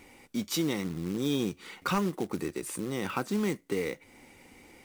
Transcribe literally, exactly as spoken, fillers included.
いちねんに韓国でですね、初めて